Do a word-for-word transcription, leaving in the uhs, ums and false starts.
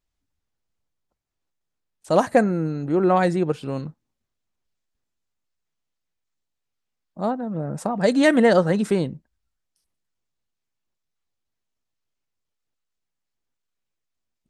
صلاح كان بيقول ان هو عايز يجي برشلونة. اه لا ما- صعب، هيجي يعمل ايه اصلا، هيجي فين؟